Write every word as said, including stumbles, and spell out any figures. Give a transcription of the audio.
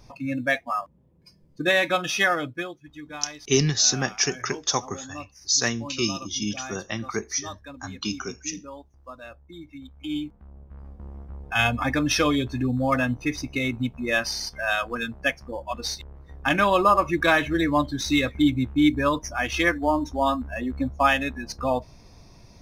in the background. Today I'm gonna share a build with you guys. In symmetric uh, cryptography, the same key is used for encryption and decryption. Build, but a PvE. Um, I'm gonna show you to do more than fifty K D P S uh, within Tactical Odyssey. I know a lot of you guys really want to see a PvP build. I shared once one, uh, you can find it, it's called